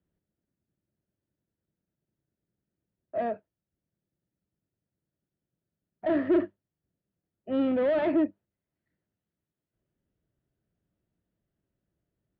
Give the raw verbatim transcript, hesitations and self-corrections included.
Ờ. Ừm, đúng rồi.